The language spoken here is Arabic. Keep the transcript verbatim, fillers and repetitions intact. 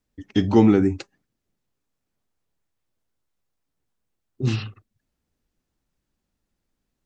الجملة دي.